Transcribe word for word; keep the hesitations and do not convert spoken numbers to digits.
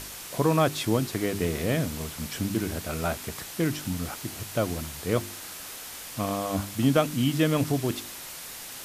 코로나 지원책에 대해 좀 준비를 해달라 이렇게 특별 주문을 하기도 했다고 하는데요. 어, 민주당 이재명 후보